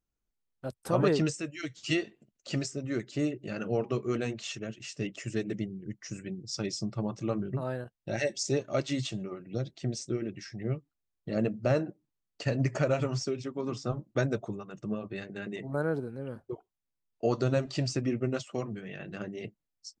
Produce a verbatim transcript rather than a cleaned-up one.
Ya Ama tabii. kimisi de diyor ki kimisi de diyor ki yani orada ölen kişiler işte iki yüz elli bin, üç yüz bin sayısını tam hatırlamıyorum. Aynen. Ya hepsi acı içinde öldüler. Kimisi de öyle düşünüyor. Yani ben kendi kararımı söyleyecek olursam ben de kullanırdım abi yani hani Kullanırdın değil mi? o dönem kimse birbirine sormuyor yani hani